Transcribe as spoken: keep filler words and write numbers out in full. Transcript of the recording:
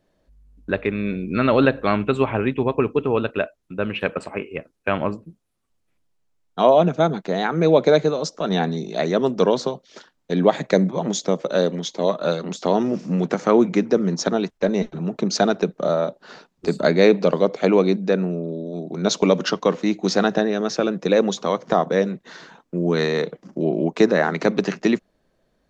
لكن ان انا اقول لك انا ممتاز وحريت وباكل الكتب، اقول لك لا، ده مش هيبقى صحيح يعني. فاهم قصدي؟ اه انا فاهمك يا عم. هو كده كده اصلا يعني ايام الدراسه الواحد كان بيبقى مستوى مستوى مستواه متفاوت جدا من سنه للتانيه. يعني ممكن سنه تبقى تبقى جايب درجات حلوه جدا و- والناس كلها بتشكر فيك، وسنه تانية مثلا تلاقي مستواك تعبان و... و... وكده يعني كانت بتختلف